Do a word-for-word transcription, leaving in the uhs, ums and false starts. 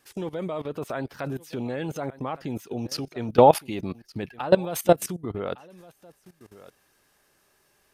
Im November wird es einen traditionellen Sankt Martins-Umzug im Dorf geben, mit allem, was dazugehört.